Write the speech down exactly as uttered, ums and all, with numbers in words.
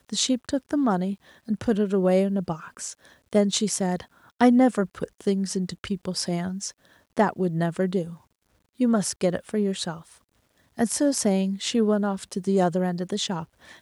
The sheep took the money and put it away in a box. Then she said, "I never put things into people's hands. That would never do. You must get it for yourself." And so saying, she went off to the other end of the shop